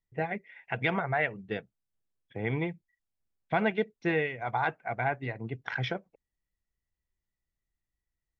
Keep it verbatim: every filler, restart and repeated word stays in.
بتاعي هتجمع معايا قدام. فاهمني؟ فانا جبت ابعاد ابعاد يعني جبت خشب